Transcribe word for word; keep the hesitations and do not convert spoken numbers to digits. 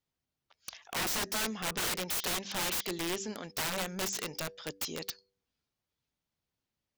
Außerdem habe er den Stein falsch gelesen und daher missinterpretiert.